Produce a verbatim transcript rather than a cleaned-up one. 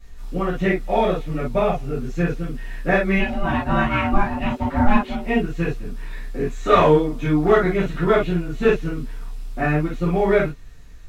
want to take orders from the bosses of the system, that means you want to go in there and work against the corruption in the system. It's so to work against the corruption in the system, and with some more reference